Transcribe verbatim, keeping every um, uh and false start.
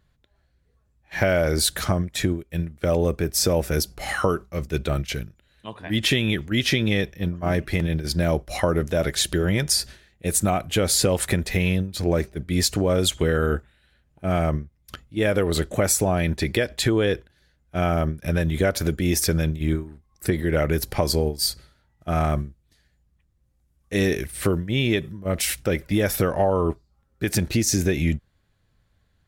has come to envelop itself as part of the dungeon. Okay. Reaching reaching it, in my opinion, is now part of that experience. It's not just self-contained like the Beast was, where, um, yeah, there was a quest line to get to it, um, and then you got to the Beast, and then you figured out its puzzles. Um, it, for me, it much like, yes, there are bits and pieces that you